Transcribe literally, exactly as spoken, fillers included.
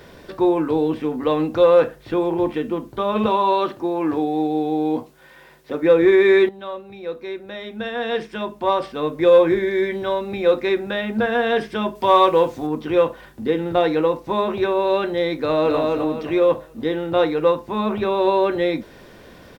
Kuuluu Sublonka, surut se tutto los kuuluu. Sabio hynno mio che mei messo pa, sabio hynno mio che mei messo pa, lo futrio, della io lo forio, nega lo futrio, della io lo forio, nega.